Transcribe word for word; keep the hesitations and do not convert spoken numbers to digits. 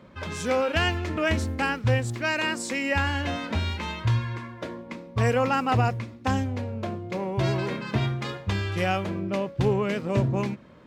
Llorando esta desgracia, pero la amaba tanto que aún no puedo comprender